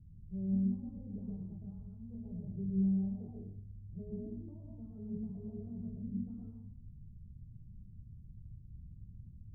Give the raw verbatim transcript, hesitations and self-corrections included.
ผมไม่ได้อยากจะล้างตัวของคุณแล้วผมต้องการลงไปแล้วไปเป็นที่ซะ